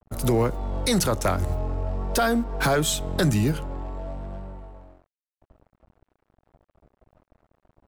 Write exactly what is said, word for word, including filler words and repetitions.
door Intratuin. Tuin, huis en dier.